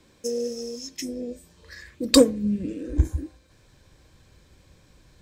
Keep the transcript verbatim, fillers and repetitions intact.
咚。